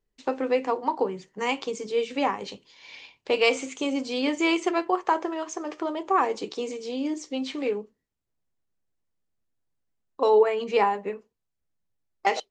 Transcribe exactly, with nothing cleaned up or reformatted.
pra aproveitar alguma coisa, né? quinze dias de viagem. Pegar esses quinze dias e aí você vai cortar também o orçamento pela metade. quinze dias, vinte mil. Ou é inviável? Acho